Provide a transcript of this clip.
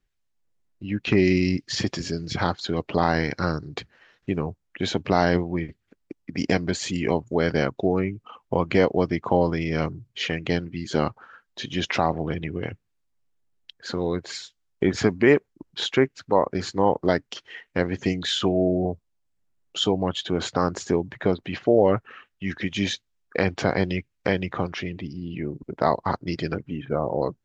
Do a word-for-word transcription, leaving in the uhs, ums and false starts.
U K citizens have to apply and, you know, just apply with the embassy of where they're going or get what they call a um, Schengen visa to just travel anywhere. So it's it's a bit strict, but it's not like everything's so so much to a standstill because before you could just enter any any country in the E U without needing a visa or